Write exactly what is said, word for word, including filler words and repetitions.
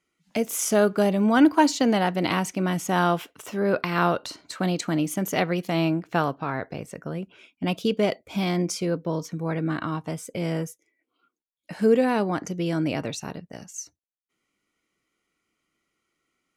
It's so good. And one question that I've been asking myself throughout twenty twenty, since everything fell apart, basically, and I keep it pinned to a bulletin board in my office, is who do I want to be on the other side of this?